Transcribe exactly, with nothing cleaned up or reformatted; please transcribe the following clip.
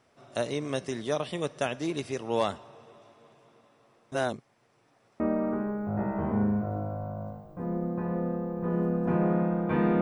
أئمة الجرح والتعديل في الرواة. نعم.